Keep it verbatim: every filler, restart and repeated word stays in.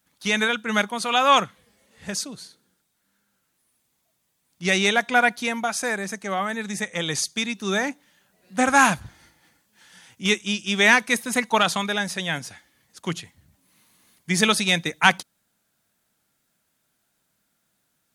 ¿Quién era el primer consolador? Jesús. Y ahí él aclara quién va a ser ese que va a venir. Dice, el Espíritu de verdad. Y, y, y vea que este es el corazón de la enseñanza. Escuche. Dice lo siguiente. Aquí